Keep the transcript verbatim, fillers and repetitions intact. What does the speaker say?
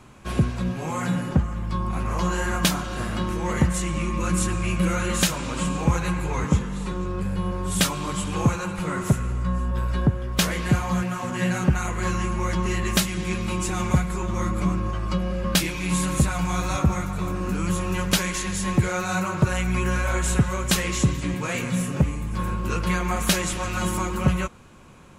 Rotation, you waiting for me. Look at my face when I fuck on your